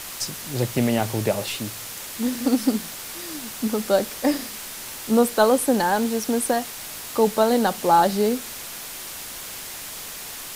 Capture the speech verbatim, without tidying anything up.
řekněme nějakou další. No tak, no stalo se nám, že jsme se koupali na pláži